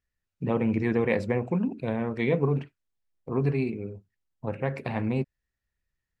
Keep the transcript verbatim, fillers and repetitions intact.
دوري انجليزي ودوري اسباني كله، آه، جاب رودري. رودري وراك اهميه